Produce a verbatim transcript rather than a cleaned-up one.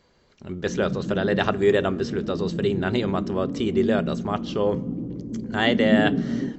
beslöt oss för det. Eller det hade vi ju redan beslutat oss för innan i och med att det var tidig lördagsmatch. Så nej, det,